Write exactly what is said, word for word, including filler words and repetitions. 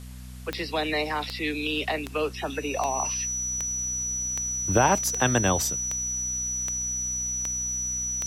which is when they have to meet and vote somebody off. That's Emma Nelson.